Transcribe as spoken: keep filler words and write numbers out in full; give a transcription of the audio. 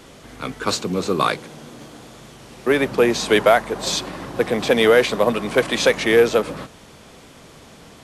and customers alike. Really pleased to be back. It's the continuation of one hundred fifty-six years of